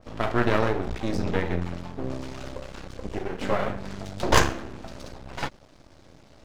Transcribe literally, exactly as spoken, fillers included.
Pepper deli with peas and bacon. Give it a try.